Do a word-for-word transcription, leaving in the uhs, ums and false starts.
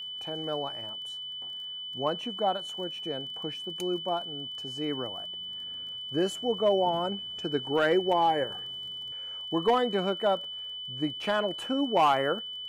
ten milliamps. Once you've got it switched in, push the blue button to zero it. This will go on to the gray wire. We're going to hook up the channel two wire